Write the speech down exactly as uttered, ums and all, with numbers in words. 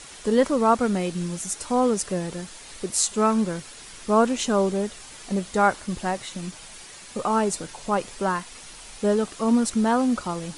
The little robber maiden was as tall as Gerda, but stronger, broader shouldered, and of dark complexion. Her eyes were quite black. They looked almost melancholy,